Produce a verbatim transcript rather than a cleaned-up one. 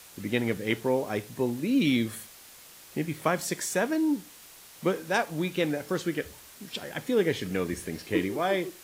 the beginning of April, I believe, maybe five, six, seven. But that weekend, that first weekend, I feel like I should know these things, Katie. Why?